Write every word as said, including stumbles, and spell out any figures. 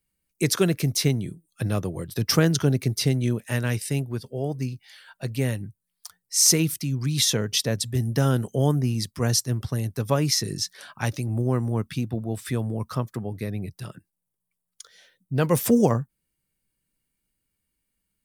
it's going to continue. In other words, the trend's going to continue. And I think with all the, again, safety research that's been done on these breast implant devices, I think more and more people will feel more comfortable getting it done. Number four,